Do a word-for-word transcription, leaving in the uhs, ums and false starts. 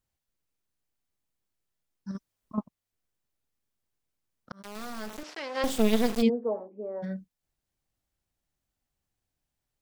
啊，这是应该属于是惊悚片。